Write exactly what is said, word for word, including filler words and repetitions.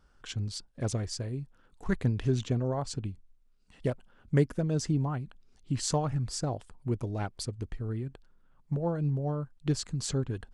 actions, as I say, quickened his generosity. Yet, make them as he might, he saw himself, with the lapse of the period, more and more disconcerted